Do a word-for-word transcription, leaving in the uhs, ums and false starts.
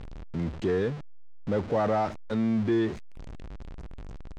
nke mekwara ndị